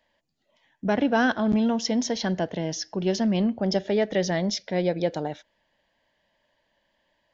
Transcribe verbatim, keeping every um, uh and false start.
Va arribar el mil nou-cents seixanta-tres, curiosament quan ja feia tres anys que hi havia telèfon.